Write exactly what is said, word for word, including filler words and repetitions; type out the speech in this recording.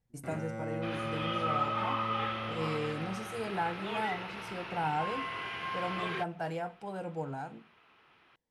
distancias para ir de un lugar a otro. Eh, no sé si el águila o no sé si otra ave, pero me encantaría poder volar.